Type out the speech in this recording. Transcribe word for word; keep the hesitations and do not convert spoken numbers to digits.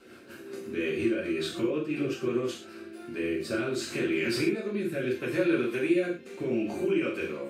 de Hilary Scott y los coros de Charles Kelly. Enseguida comienza el especial de lotería con Julio Otero.